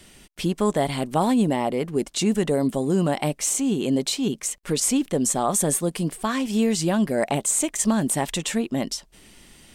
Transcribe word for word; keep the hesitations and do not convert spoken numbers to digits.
People that had volume added with Juvederm Voluma X C in the cheeks perceived themselves as looking five years younger at six months after treatment.